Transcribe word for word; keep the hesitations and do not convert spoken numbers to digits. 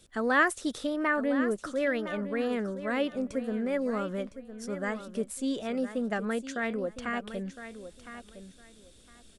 At last he came out into a clearing and ran right into the middle of it so that he could see anything that might try to attack him.